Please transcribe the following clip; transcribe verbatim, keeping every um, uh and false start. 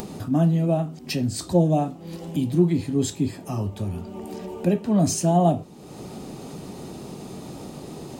Kmanjeva, Čenskova i drugih ruskih autora. Prepuna sala